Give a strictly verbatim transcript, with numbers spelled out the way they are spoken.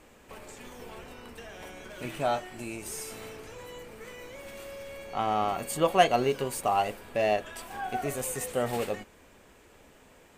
We got this. Uh, it looks like a little type, but it is a sisterhood of